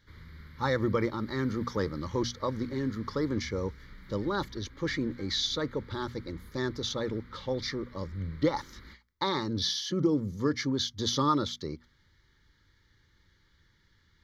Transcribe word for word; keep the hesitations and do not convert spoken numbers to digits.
Hi everybody, I'm Andrew Klavan, the host of The Andrew Klavan Show. The left is pushing a psychopathic, infanticidal culture of death and pseudo-virtuous dishonesty.